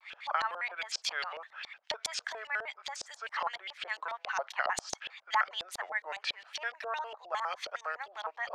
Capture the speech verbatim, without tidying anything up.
Our is to the disclaimer, this is a comedy fangirl podcast. That means that we're going to fangirl, laugh, and learn a little bit